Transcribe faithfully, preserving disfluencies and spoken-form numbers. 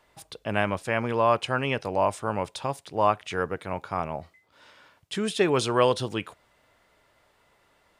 and I'm a family law attorney at the law firm of Tuft, Locke, Jerabic, and O'Connell. Tuesday was a relatively